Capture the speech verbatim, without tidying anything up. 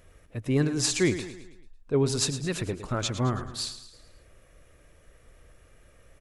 At the end of the street, there was a significant clash of arms.